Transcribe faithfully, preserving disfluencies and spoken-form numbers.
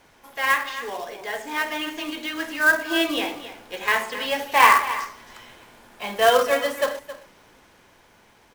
Factual. It doesn't have anything to do with your opinion. It has to be a fact. And those are the